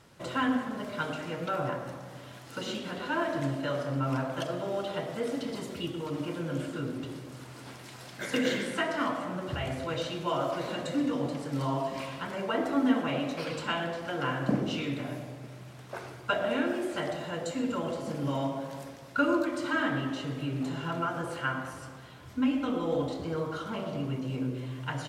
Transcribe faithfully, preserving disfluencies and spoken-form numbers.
returned from the country of Moab, for she had heard in the fields of Moab that the Lord had visited his people and given them food. So she set out from the place where she was with her two daughters-in-law, and they went on their way to return to the land of Judah. But Naomi said to her two daughters-in-law, "Go return each of you to her mother's house. May the Lord deal kindly with you as